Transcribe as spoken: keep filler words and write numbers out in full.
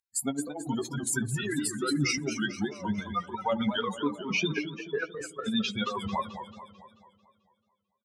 С новостью тридцать девять, создающим облик парламент городской площади, это столичный автомат.